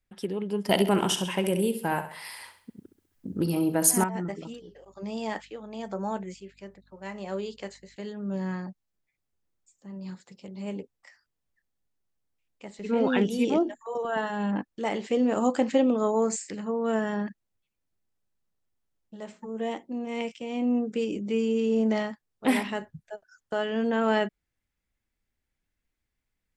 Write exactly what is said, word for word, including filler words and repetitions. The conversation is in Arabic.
دول دول تقريبا اشهر حاجه ليه، ف يعني بسمعهم ده على في طول. أغنية في أغنية دمار دي بجد بتوجعني قوي، كانت في فيلم، استني هفتكرها لك. كانت في كيمو فيلم ليه اللي انتيمو. هو، لا الفيلم هو كان فيلم الغواص اللي هو لا فراقنا كان بإيدينا ولا حتى اخترنا.